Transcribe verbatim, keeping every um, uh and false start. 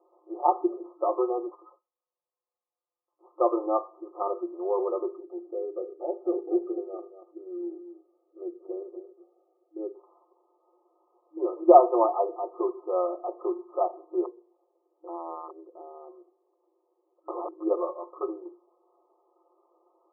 You have to be stubborn on this. Stubborn enough to kind of ignore what other people say, but also open enough to make changes. It's, you know, you guys know I, I coach uh, I coach track and field, and um, we have a, a pretty